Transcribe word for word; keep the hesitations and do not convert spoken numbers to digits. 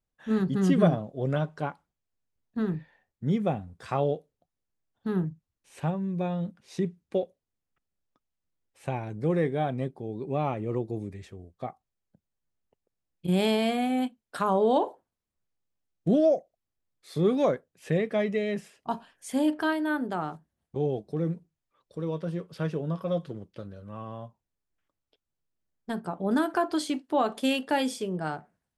うん、うん、いちばんお腹、うん、にばん顔、うん。さんばん尻尾。さあ、どれが猫は喜ぶでしょうか？えー、顔。お、すごい、正解です。あ、正解なんだ。お、これ、これ私、最初お腹だと思ったんだよな。なんか、お腹と尻尾は警戒心が